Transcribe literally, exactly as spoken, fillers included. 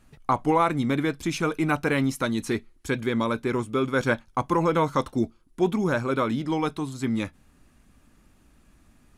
A polární medvěd přišel i na terénní stanici. Před dvěma lety rozbil dveře a prohledal chatku. Podruhé hledal jídlo letos v zimě.